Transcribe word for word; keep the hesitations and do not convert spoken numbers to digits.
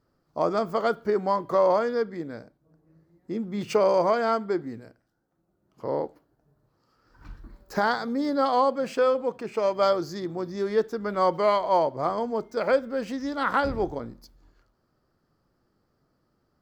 آدم فقط پیمانکارهای نبینه، این بیچاره‌های هم ببینه. خب تأمین آب شرب و کشاورزی، مدیریت منابع آب، همه متحد بشید این حل بکنید.